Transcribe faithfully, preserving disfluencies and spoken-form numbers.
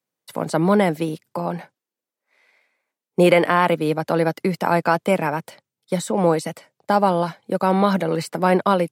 kasvonsa monen viikkoon. Niiden ääriviivat olivat yhtä aikaa terävät ja sumuiset tavalla, joka on mahdollista vain alittaa